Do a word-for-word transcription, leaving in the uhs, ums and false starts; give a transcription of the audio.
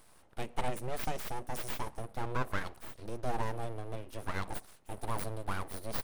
Em três mil seiscentos e setenta e uma vagas, liderando em número de vagas entre as unidades de